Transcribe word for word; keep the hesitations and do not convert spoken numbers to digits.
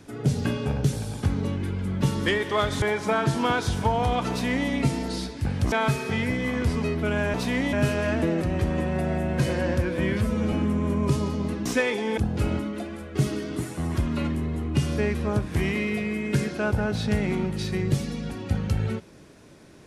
Feito as coisas mais fortes, aviso prévio, sem feito a vida da gente.